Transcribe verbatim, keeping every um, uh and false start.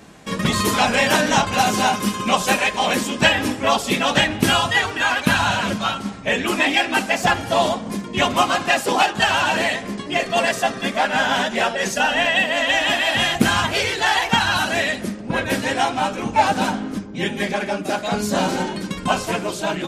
Y su carrera en la plaza no se recoge en su templo, sino dentro de una carpa. El lunes y el martes santo, Dios mama ante sus altares, miércoles santo y canalla de saetas ilegales. Nueve de la madrugada, viernes garganta cansada, hacia el rosario.